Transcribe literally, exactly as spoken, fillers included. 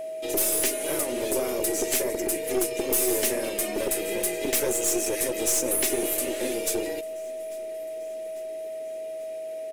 don't know why I was attracted to you, but here now I'm loving it. Your presence is a heaven sent gift, you angel.